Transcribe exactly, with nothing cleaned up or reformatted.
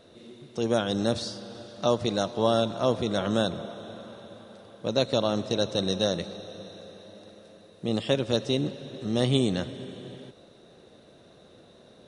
طباع النفس أو في الأقوال أو في الأعمال، وذكر أمثلة لذلك من حرفة مهينة